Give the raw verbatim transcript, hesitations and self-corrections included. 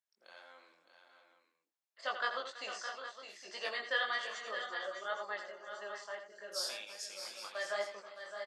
Isso é um bocado outro Antigamente era mais gostoso, não é? Eu demorava mais tempo a fazer o site do que agora. Sim, sim, muito mais. Mas aí,